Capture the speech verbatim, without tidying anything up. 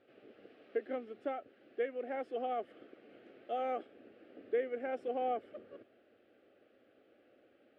Here comes the top. David Hasselhoff. Uh, David Hasselhoff.